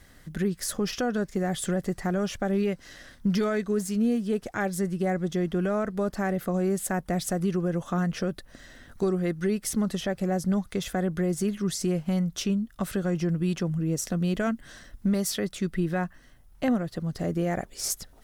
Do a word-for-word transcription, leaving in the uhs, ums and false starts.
بریکس هشدار داد که در صورت تلاش برای جایگزینی یک ارز دیگر به جای دلار با تعرفه‌های صد درصدی روبرو خواهند شد. گروه بریکس متشکل از نه کشور برزیل، روسیه، هند، چین، آفریقای جنوبی، جمهوری اسلامی ایران، مصر، اتیوپی و امارات متحده عربی است.